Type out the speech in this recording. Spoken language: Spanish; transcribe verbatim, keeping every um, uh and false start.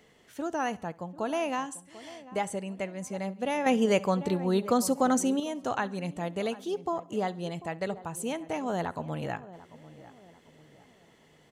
Disfruta de estar con colegas, de hacer intervenciones breves y de contribuir con su conocimiento al bienestar del equipo y al bienestar de los pacientes o de la comunidad.